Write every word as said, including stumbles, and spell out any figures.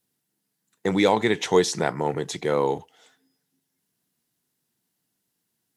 And we all get a choice in that moment to go,